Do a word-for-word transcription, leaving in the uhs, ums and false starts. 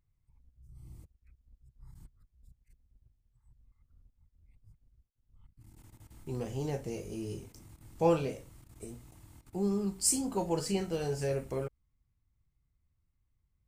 Imagínate, eh, ponle eh, un cinco por ciento deben ser pueblos